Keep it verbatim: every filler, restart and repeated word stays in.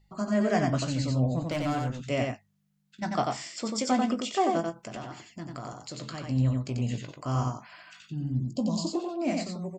わかんないぐらいの場所にその本店があるので、なんかそっち側に行く機会があったら、なんかちょっと買いに寄ってみるとか、うん、でもあそこのね、その僕